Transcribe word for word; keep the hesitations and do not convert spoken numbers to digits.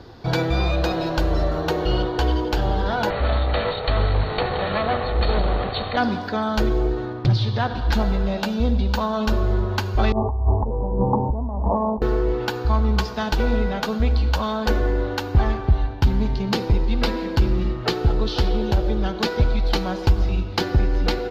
She got me gone. I should have be coming early in the morning. Oh, yeah. Call me Mister Bean, I go make you on. Give me, give me, baby, make you give me. I go show you loving, I go take you to my city.